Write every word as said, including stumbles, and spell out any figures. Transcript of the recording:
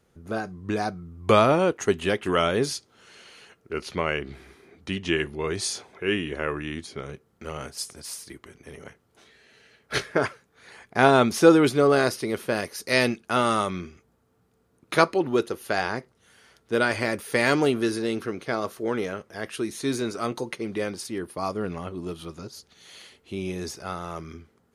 Blah, blah, blah, trajectorize. That's my D J voice. Hey, how are you tonight? No, that's, that's stupid. Anyway. um, so there was no lasting effects. And um, coupled with the fact that I had family visiting from California. Actually, Susan's uncle came down to see her father-in-law who lives with us. He is um,